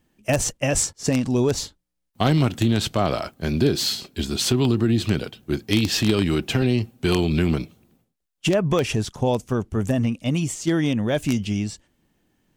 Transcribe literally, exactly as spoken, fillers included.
S S Saint Louis. I'm Martin Espada, and this is the Civil Liberties Minute with A C L U attorney Bill Newman. Jeb Bush has called for preventing any Syrian refugees